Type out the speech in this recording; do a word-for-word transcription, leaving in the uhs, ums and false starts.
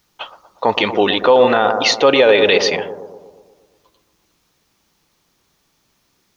con quien publicó una "Historia de Grecia".